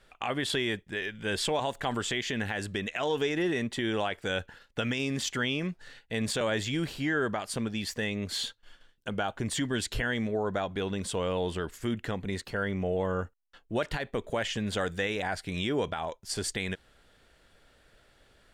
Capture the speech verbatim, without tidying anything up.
Obviously, the, the soil health conversation has been elevated into like the, the mainstream. And so as you hear about some of these things, about consumers caring more about building soils or food companies caring more, what type of questions are they asking you about sustainability?